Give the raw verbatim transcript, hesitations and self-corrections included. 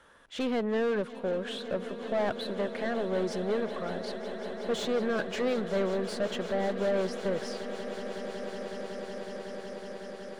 She had known, of course, of the collapse of their cattle-raising enterprise, but she had not dreamed they were in such a bad way as this.